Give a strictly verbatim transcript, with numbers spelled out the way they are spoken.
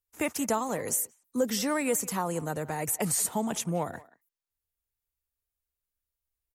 fifty dollars. Luxurious Italian leather bags, and so much more.